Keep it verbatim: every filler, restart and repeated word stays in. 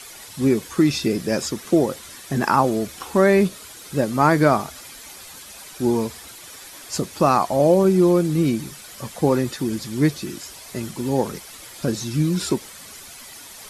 We appreciate that support. And I will pray that my God will supply all your need according to his riches and glory, because you support